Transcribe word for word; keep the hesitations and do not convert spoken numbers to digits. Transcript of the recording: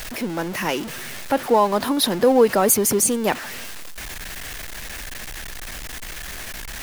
權問題，不過我通常都會改少少先入。